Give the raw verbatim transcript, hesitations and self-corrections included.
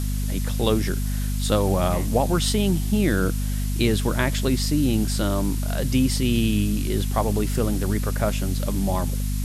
a closure. So uh, what we're seeing here is we're actually seeing some uh, D C is probably feeling the repercussions of Marvel.